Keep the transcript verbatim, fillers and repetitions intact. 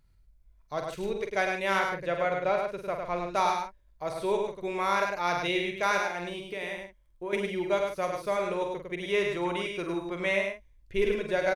अछूत कन्याक जबरदस्त सफलता अशोक कुमार आ देविका रानीकेँ ओहि युगक सबसँ लोकप्रिय जोड़ीक रूपमे फिल्म जगत